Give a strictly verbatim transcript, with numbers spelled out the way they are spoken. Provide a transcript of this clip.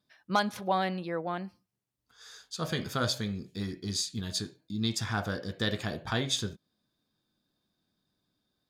month one, year one? So I think the first thing is, is you know, to you need to have a, a dedicated page to